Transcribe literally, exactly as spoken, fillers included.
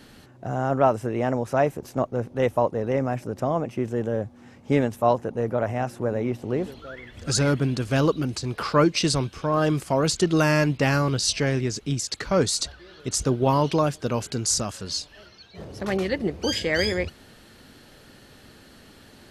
Uh, I'd rather see the animal safe. It's not the, their fault they're there most of the time. It's usually the humans' fault that they've got a house where they used to live. As urban development encroaches on prime forested land down Australia's east coast, it's the wildlife that often suffers. So when you live in a bush area,